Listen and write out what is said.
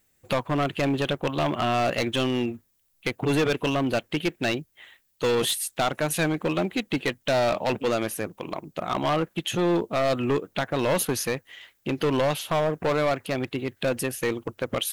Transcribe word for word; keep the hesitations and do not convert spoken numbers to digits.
তখন আর কি আমি যেটা করলাম, একজনকে খুঁজে বের করলাম যার টিকিট নাই। তো তার কাছে আমি করলাম কি টিকিটটা অল্প দামে সেল করলাম। তো আমার কিছু টাকা লস হয়েছে, কিন্তু লস হওয়ার পরেও আর কি আমি টিকিটটা যে সেল করতে পারছি